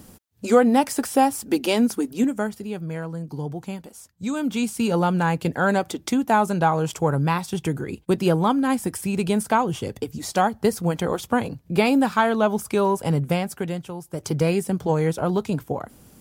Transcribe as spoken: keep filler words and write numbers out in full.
Your next success begins with University of Maryland Global Campus. U M G C alumni can earn up to two thousand dollars toward a master's degree with the Alumni Succeed Again Scholarship if you start this winter or spring. Gain the higher level skills and advanced credentials that today's employers are looking for.